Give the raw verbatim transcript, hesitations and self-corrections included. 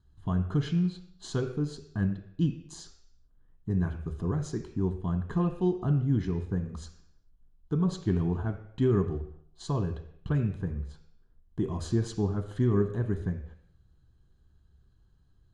find cushions, sofas and eats. In that of the thoracic, you'll find colourful, unusual things. The muscular will have durable, solid, plain things. The osseous will have fewer of everything.